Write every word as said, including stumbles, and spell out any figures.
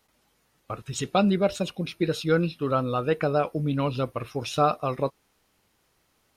Participà en diverses conspiracions durant la Dècada Ominosa per forçar el retorn.